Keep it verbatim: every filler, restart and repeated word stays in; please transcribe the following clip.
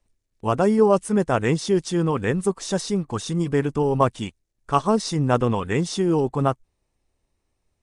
話題を集めた練習中の連続写真。腰にベルトを巻き、下半身などの練習を行った。